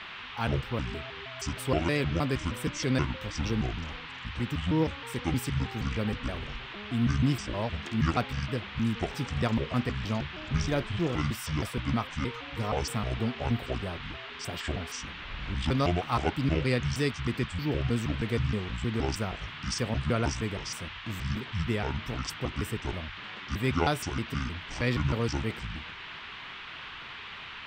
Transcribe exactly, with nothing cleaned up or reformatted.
à l'emploi. Soyez loin d'être exceptionnel pour ce jeune homme. Mais toujours, c'est comme si vous ne pouviez jamais perdre. Il n'est ni fort, ni rapide, ni particulièrement intelligent. Il a toujours réussi à se démarquer grâce à un don incroyable, sa chance. Le jeune homme a rapidement réalisé qu'il était toujours en mesure de gagner au jeu de hasard. Il s'est rendu à Las Vegas, ville idéale pour exploiter ses talents. Vegas était très généreuse avec lui.